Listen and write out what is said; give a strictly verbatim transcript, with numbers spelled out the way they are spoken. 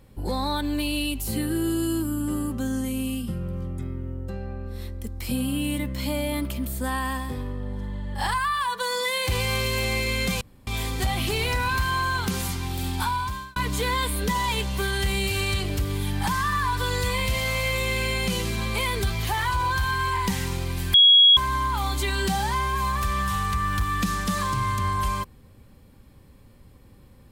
Want me to believe that Peter Pan can fly. I believe the heroes are just make-believe. I believe in the power of your love.